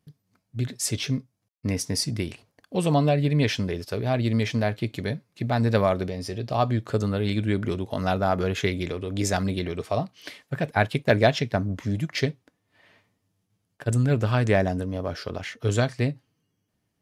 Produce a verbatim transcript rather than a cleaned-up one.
bir seçim nesnesi değil. O zamanlar yirmi yaşındaydı tabii. Her yirmi yaşında erkek gibi. Ki bende de vardı benzeri. Daha büyük kadınlara ilgi duyabiliyorduk. Onlar daha böyle şey geliyordu. Gizemli geliyordu falan. Fakat erkekler gerçekten büyüdükçe kadınları daha iyi değerlendirmeye başlıyorlar. Özellikle